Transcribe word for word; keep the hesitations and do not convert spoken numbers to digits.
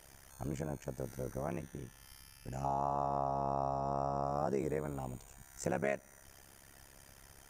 அனுஷ நட்சத்திரத்தில் இருக்கவா இன்றைக்கி விடாது இறைவன் நாமத்தை. சில பேர்